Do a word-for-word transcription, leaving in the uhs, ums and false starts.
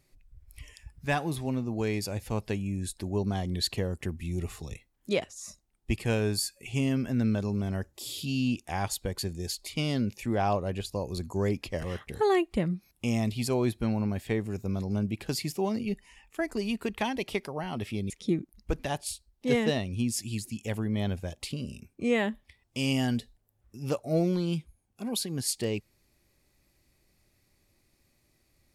That was one of the ways I thought they used the Will Magnus character beautifully. Yes. Because him and the Metal Men are key aspects of this. Tin, throughout, I just thought was a great character. I liked him. And he's always been one of my favorite of the Metal Men because he's the one that you, frankly, you could kind of kick around if you need. It's cute. But that's the yeah. thing. He's he's the everyman of that team. Yeah. And the only, I don't say mistake,